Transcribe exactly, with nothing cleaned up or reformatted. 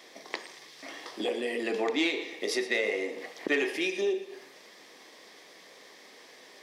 Le, le, le bordier, et c'était le figue.